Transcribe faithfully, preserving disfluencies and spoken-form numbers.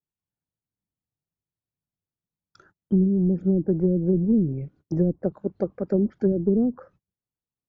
Ну, можно это делать за деньги. Делать так вот так, потому что я дурак.